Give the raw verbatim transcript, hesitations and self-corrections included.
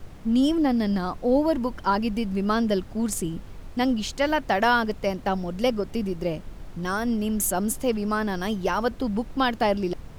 ನೀವ್ ನನ್ನನ್ನ over book ಆಗಿದ್ದಿದ್ ವಿಮಾನ್ದಲ್ ಕೂರ್ಸಿ ನಂಗ್ ಇಷ್ಟೆಲ್ಲ ತಡ ಆಗತ್ತೆ ಅಂತ ಮೊದ್ಲೇ ಗೊತ್ತಿದ್ದಿದ್ರೆ ನಾನ್ ನಿಮ್ ಸಂಸ್ಥೆ ವಿಮಾನನ ಯಾವತ್ತೂ ಬುಕ್ ಮಾಡ್ತಾ ಇರ್ಲಿಲ್ಲ.